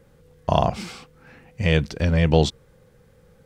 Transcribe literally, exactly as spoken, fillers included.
off. It enables